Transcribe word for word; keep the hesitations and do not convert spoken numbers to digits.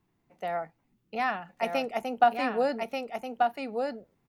There, yeah. There. I think I think Buffy yeah. would. I think I think Buffy would